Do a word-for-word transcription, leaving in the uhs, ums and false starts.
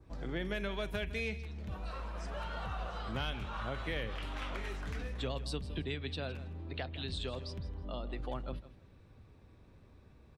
Women over thirty? None. Okay. Jobs of today, which are the capitalist jobs, uh, they want a